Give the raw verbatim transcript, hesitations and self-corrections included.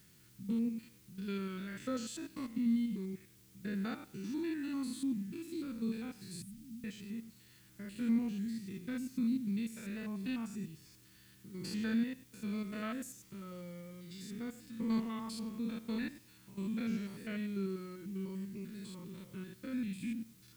Donc, de la chose super unie, donc, elle va jouer un sous défi Aporia, c'est caché. Actuellement, j'ai vu que c'était pas disponible, mais ça a l'air de revenir assez vite. Donc, si jamais ça m'intéresse, euh, je sais pas si je peux en avoir sur Total Planet. En tout cas, je vais faire une, une revue complète sur Total Planet comme d'habitude.